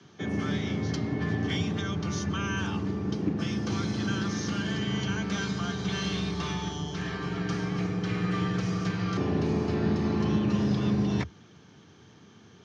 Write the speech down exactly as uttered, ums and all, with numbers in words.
Can't help but smile. Hey, what can I say? I got my game on.